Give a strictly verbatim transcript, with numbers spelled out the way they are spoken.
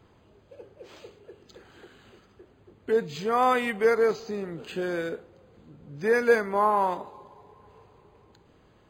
به جایی برسیم که دل ما